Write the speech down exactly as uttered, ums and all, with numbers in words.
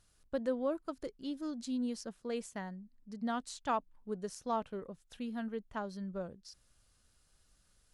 But the work of the evil genius of Laysan did not stop with the slaughter of three hundred thousand birds.